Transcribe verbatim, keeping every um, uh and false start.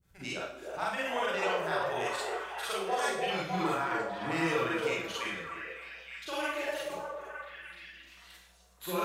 Yeah. I've been where they don't have this. So why do you and I really keep spinning? So look at that.